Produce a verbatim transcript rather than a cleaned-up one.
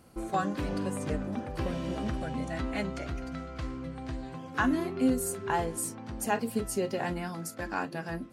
von interessierten Kunden und Kundinnen entdeckt. Anne ist als zertifizierte Ernährungsberaterin